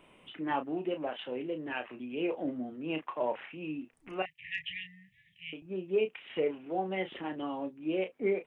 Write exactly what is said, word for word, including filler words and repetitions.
نبود وسایل نقلیه عمومی کافی و تجمع یک سوم صنایع